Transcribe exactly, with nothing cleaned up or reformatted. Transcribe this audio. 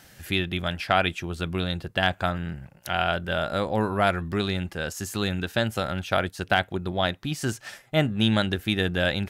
defeated Ivan Šarić, who was a brilliant attack on uh, the, uh, or rather brilliant uh, Sicilian defense on Šarić's attack with the white pieces, and Niemann defeated uh,